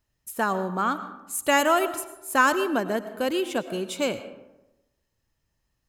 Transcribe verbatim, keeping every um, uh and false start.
સાઓમાં steroids સારી મદદ કરી શકે છે.